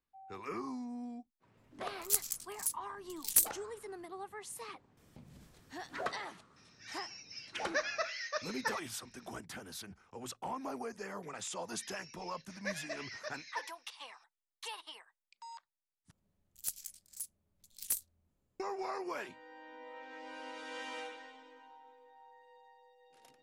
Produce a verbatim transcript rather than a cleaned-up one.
Hello? Ben, where are you? Julie's in the middle of her set. Let me tell you something, Gwen Tennyson. I was on my way there when I saw this tank pull up to the museum, and... I don't care. Get here. Where were we?